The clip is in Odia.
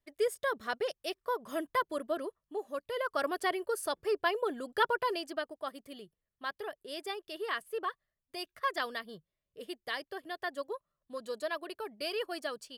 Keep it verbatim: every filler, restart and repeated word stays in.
ନିର୍ଦ୍ଦିଷ୍ଟ ଭାବେ ଏକ ଘଣ୍ଟା ପୂର୍ବରୁ ମୁଁ ହୋଟେଲ କର୍ମଚାରୀଙ୍କୁ ସଫେଇ ପାଇଁ ମୋ ଲୁଗାପଟା ନେଇଯିବାକୁ କହିଥିଲି, ମାତ୍ର ଏ ଯାଏଁ କେହି ଆସିବା ଦେଖାଯାଉନାହିଁ। ଏହି ଦାୟିତ୍ୱହୀନତା ଯୋଗୁଁ ମୋ ଯୋଜନାଗୁଡ଼ିକ ଡେରି ହୋଇଯାଉଛି!